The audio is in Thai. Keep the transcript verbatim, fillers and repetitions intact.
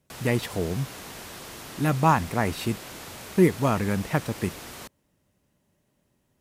ยายโฉมและบ้านใกล้ชิดเรียกว่าเรือนแทบจะติด